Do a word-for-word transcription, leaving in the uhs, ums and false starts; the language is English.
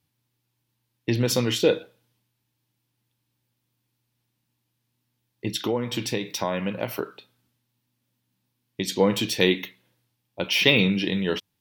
is misunderstood. It's going to take time and effort. It's going to take a change in your